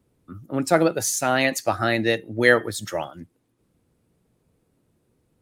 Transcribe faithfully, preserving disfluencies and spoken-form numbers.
I want to talk about the science behind it, where it was drawn.